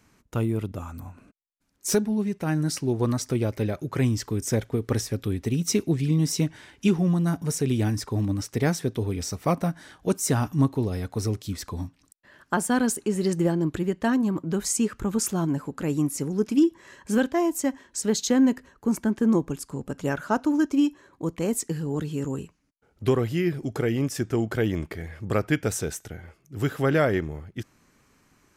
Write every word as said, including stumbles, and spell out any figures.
та Йордану. Це було вітальне слово настоятеля Української церкви Пресвятої Трійці у Вільнюсі, ігумена Василіянського монастиря святого Йосафата, отця Миколая Козалківського. А зараз із різдвяним привітанням до всіх православних українців у Литві звертається священник Константинопольського патріархату в Литві отець Георгій Рой. Дорогі українці та українки, брати та сестри, вихваляємо і